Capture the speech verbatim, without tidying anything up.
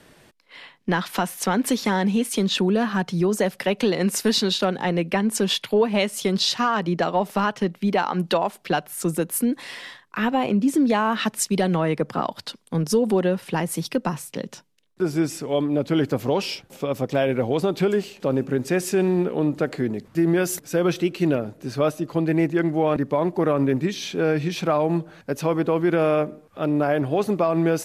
Nach fast zwanzig Jahren Häschenschule hat Josef Greckel inzwischen schon eine ganze Strohhäschen-Schar, die darauf wartet, wieder am Dorfplatz zu sitzen. Aber in diesem Jahr hat es wieder neue gebraucht. Und so wurde fleißig gebastelt. Das ist um, natürlich der Frosch, ein verkleideter Hase natürlich, dann die Prinzessin und der König. Die müssen selber stehen können. Das heißt, ich konnte nicht irgendwo an die Bank oder an den Tisch äh, hinschrauben. Jetzt habe ich da wieder einen neuen Hasen bauen müssen.